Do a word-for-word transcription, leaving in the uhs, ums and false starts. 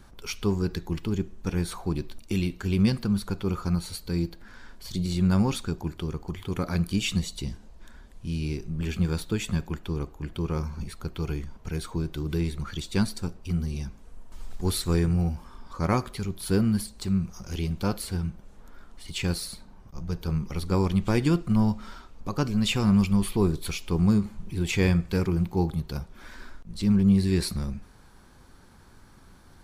что в этой культуре происходит, или к элементам, из которых она состоит. Средиземноморская культура, культура античности и ближневосточная культура, культура, из которой происходит иудаизм и христианство, иные. По своему характеру, ценностям, ориентациям. Сейчас об этом разговор не пойдет, но пока для начала нам нужно условиться, что мы изучаем терру инкогнито, землю неизвестную.